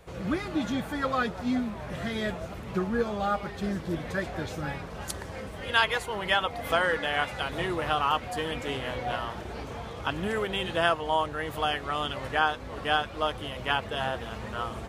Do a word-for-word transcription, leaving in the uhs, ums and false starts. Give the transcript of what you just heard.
When did you feel like you had the real opportunity to take this thing? You know, I guess when we got up to third there, I, I knew we had an opportunity, and um, I knew we needed to have a long green flag run, and we got we got lucky and got that. And um,